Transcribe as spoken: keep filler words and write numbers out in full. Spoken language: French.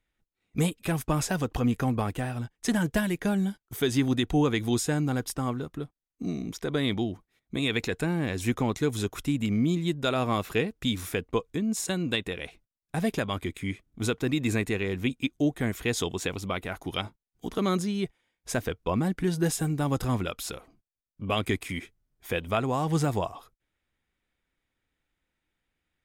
Mais quand vous pensez à votre premier compte bancaire, tu sais, dans le temps à l'école, là, vous faisiez vos dépôts avec vos cents dans la petite enveloppe. Là. Hum, c'était bien beau. Mais avec le temps, à ce compte-là vous a coûté des milliers de dollars en frais, puis vous ne faites pas une scène d'intérêt. Avec la Banque Q, vous obtenez des intérêts élevés et aucun frais sur vos services bancaires courants. Autrement dit, ça fait pas mal plus de scènes dans votre enveloppe, ça. Banque Q, faites valoir vos avoirs.